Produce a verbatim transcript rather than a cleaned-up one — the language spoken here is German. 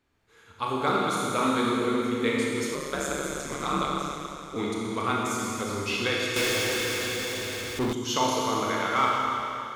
Arrogant bist du dann, wenn du irgendwie denkst, du bist was Besseres als jemand anderes. Und du behandelst diese Person schlecht. Und du schaust auf andere herab.